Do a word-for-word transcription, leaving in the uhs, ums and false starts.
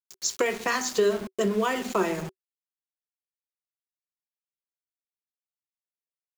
spread faster than wildfire.